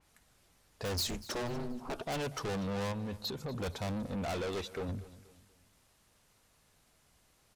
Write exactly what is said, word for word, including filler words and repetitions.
Der Südturm hat eine Turmuhr mit Zifferblättern in alle Richtungen.